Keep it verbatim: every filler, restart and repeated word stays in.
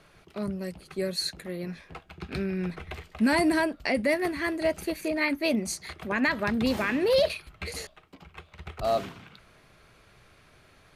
on like your screen. Mm. nine hundred, seven hundred fifty-nine wins. Wanna one v one me? Um.